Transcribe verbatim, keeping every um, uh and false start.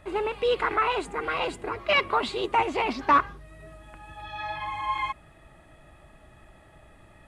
Se me pica, maestra, maestra. ¿Qué cosita es esta?